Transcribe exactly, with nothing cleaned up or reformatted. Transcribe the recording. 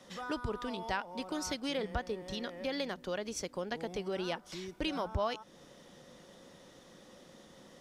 l'opportunità di conseguire il patentino di allenatore di seconda categoria. Prima o poi